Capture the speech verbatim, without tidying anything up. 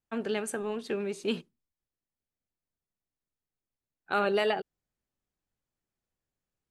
الحمد لله ما سابهمش ومشي. اه لا لا.